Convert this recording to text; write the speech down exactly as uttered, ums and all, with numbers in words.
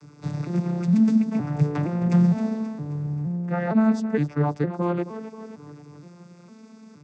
Patriotic Quality.